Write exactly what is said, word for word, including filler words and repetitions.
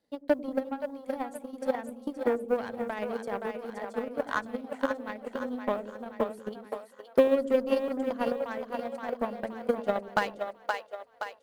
একটা ডিলেমার মধ্যে আছি যে আমি কি করবো, আমি বাইরে যাবো কিনা। যেহেতু আমি আসলে মার্কেটিং নিয়ে পড়াশোনা করছি, তো যদি কোনো ভালো মাল্টি ন্যাশনাল কোম্পানিতে জব পাই